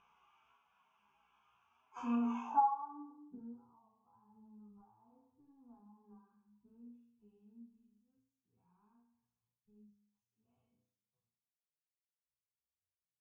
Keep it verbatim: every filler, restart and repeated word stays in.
Sie schauten auf eine weiße Weihnachtsfisch, den dieses Jahr ist schlecht.